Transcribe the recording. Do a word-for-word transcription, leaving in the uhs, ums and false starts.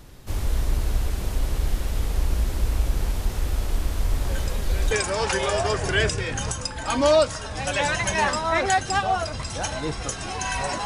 dos y luego dos, trece. ¡Vamos! Venga, chavos. Ya, listo.